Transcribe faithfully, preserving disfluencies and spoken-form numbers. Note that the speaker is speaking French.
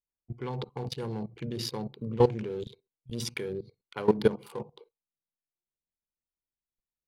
Plante entièrement pubescente, glanduleuse, visqueuse, à odeur forte.